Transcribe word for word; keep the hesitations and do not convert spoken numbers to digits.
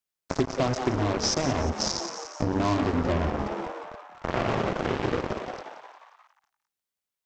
It's asking ourselves, and not in vain.